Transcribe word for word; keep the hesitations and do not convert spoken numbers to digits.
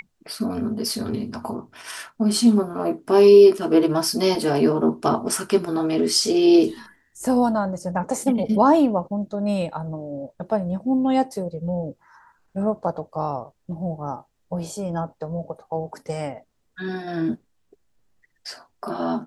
そうなんですよね。なんか、美味しいものもいっぱい食べれますね。じゃあ、ヨーロッパ。お酒も飲めるし。そうなんですよね。私でもワインは本当に、あの、やっぱり日本のやつよりも、ヨーロッパとかの方が美味しいなって思うことが多くて、うん。そっか。